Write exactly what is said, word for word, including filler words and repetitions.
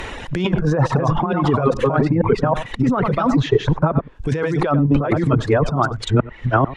Being possessed of a highly developed fighting equipment is like a battleship with every gun in place most of the time.